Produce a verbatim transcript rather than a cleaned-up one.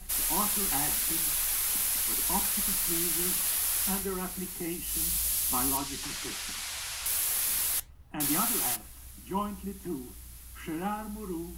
the author action for the optical tweezers and their application, biological systems. And the other half, jointly to Gerard Mourou